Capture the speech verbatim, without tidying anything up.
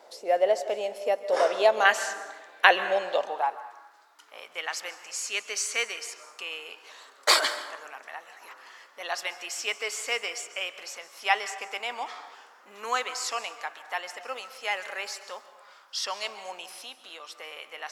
de la experiencia todavía más al mundo rural. Eh, de las veintisiete sedes que, perdonadme la alergia, de las veintisiete sedes eh, presenciales que tenemos, nueve son en capitales de provincia, el resto son en municipios de, de las